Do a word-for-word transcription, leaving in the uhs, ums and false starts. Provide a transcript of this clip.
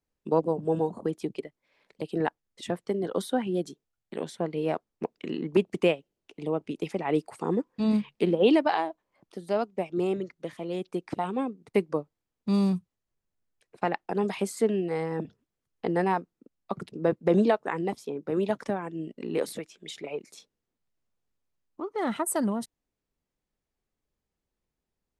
بابا وماما واخواتي وكده، لكن لأ، اكتشفت إن الأسرة هي دي، الأسرة اللي هي م البيت بتاعِك، اللي هو بيتقفل عليكم فاهمة؟ إمم. العيلة بقى بتتدرج بعمامِك، بخالاتِك، فاهمة؟ بتكبر. إمم. فلأ، أنا باحس إن إن أنا أكت ب باميل أكتر عن نفسي يعني، باميل أكتر عن لأسرتي مش لعيلتي. بُصّي، أنا حاسة إن هو ش